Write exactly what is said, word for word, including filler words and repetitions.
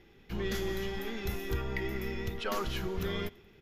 mi char chuni